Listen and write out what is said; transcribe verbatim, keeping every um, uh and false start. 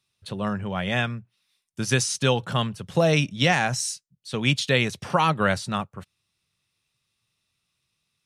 to learn who I am. Does this still come to play? Yes. So each day is progress, not perfection.